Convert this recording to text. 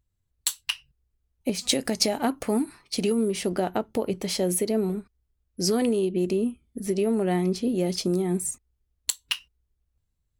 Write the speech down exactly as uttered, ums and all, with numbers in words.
Ekicweka kya apo kiri omu maisho ga apo etashaziremu zoona ibiri ziri omu rangi ya kinyaatsi.